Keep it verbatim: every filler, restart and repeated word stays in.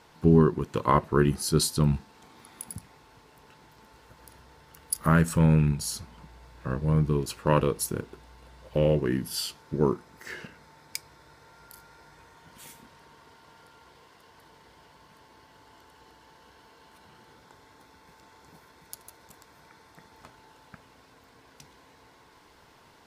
board with the operating system. iPhones are one of those products that always work.